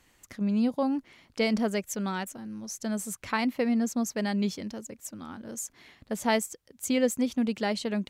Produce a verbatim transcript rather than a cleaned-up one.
Diskriminierung, der intersektional sein muss. Denn es ist kein Feminismus, wenn er nicht intersektional ist. Das heißt, Ziel ist nicht nur die Gleichstellung